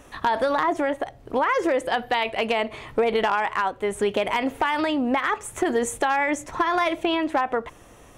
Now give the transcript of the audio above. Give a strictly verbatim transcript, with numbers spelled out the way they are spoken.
Uh, the Lazarus, Lazarus Effect, again, rated R, out this weekend. And finally, Maps to the Stars. Twilight fans, rapper